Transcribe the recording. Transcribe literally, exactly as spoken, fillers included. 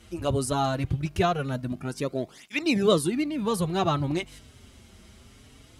ingabo za Repubulika Iharanira Demokarasi ya Kongo. Ibi ni ibibazo, ibi ni ibibazo mw'abantu mwe